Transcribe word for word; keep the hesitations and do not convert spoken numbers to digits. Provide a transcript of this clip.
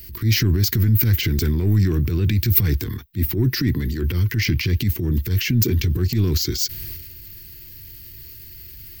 increase your risk of infections and lower your ability to fight them. Before treatment, your doctor should check you for infections and tuberculosis.